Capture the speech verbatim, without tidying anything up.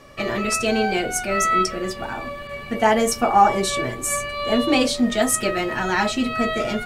and understanding notes goes into it as well. But that is for all instruments. The information just given allows you to put the information